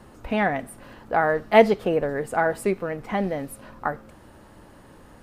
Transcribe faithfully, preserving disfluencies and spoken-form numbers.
parents, our educators, our superintendents, our